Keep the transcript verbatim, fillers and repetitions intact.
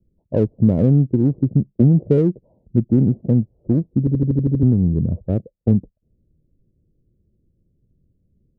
aus meinem beruflichen Umfeld, mit dem ich schon so viele Dinge gemacht habe. Und